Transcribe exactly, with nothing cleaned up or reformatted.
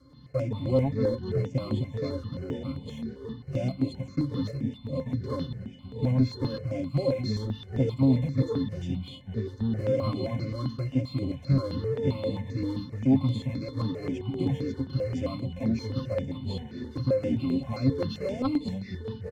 And whatever the thousand five hundred hours. That was the frequency of the drum. Whilst my voice has very different frequencies. Uh, on the one frequency of a turn, and the frequency that my voice produces depends on the post frequencies. If I do high pitch noise,